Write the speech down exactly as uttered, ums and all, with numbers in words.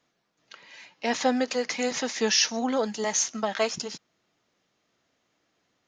Er vermittelt Hilfe für Schwule und Lesben bei rechtlichen